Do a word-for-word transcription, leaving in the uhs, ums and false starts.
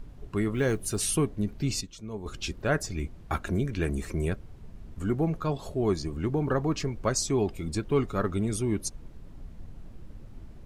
Появляются сотни тысяч новых читателей, а книг для них нет. В любом колхозе, в любом рабочем поселке, где только организуются